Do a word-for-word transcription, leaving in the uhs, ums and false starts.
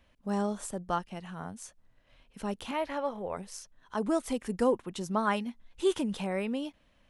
"Well," said Blockhead Hans, "if I can't have a horse, I will take the goat which is mine. He can carry me."